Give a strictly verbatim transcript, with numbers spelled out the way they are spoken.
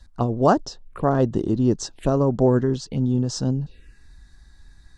"A what?" cried the idiot's fellow boarders in unison.